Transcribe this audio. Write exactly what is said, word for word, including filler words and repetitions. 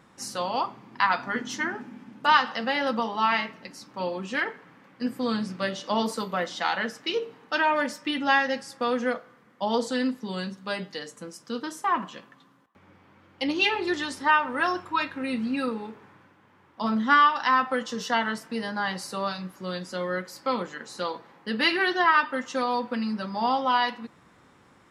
S O, aperture, but available light exposure, influenced by also by shutter speed, but our speed light exposure also influenced by distance to the subject. And here you just have a real quick review on how aperture, shutter speed, and I S O influence our exposure. So the bigger the aperture opening, the more light we